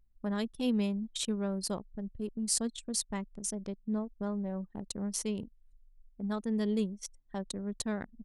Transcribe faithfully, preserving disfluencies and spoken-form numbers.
When I came in, she rose up and paid me such respect as I did not well know how to receive, and not in the least how to return.